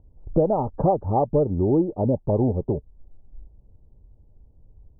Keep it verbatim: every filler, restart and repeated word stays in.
તેના આખા ઘા પર લોહી અને પરું હતું.